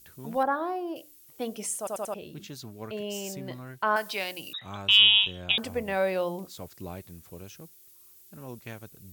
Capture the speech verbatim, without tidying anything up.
two. What I think is so, so key which is work in similar our journey, also der entrepreneurial soft light in Photoshop, and we'll give it